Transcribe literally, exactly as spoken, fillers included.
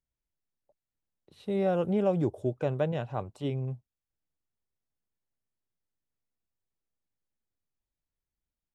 เชี่ยนี่เราอยู่คุกกันปะเนี่ยถามจริง